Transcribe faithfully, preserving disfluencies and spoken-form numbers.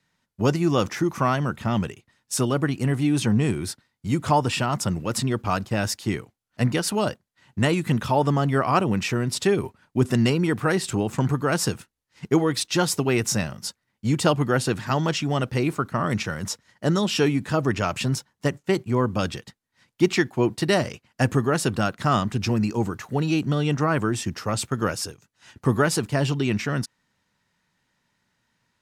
Whether you love true crime or comedy, celebrity interviews or news, you call the shots on what's in your podcast queue. And guess what? Now you can call them on your auto insurance too with the Name Your Price tool from Progressive. It works just the way it sounds. You tell Progressive how much you want to pay for car insurance, and they'll show you coverage options that fit your budget. Get your quote today at Progressive dot com to join the over twenty-eight million drivers who trust Progressive. Progressive Casualty Insurance.